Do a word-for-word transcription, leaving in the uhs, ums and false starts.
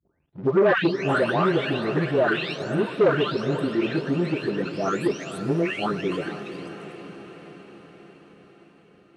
குஜராத்தில் இந்த மாநிலத்தின் நெடுஞ்சாலை நூற்றி அறுபத்தி மூன்றில் இருந்து பிரிந்து செல்லும் சாலையில் முனை அமைந்துள்ளது.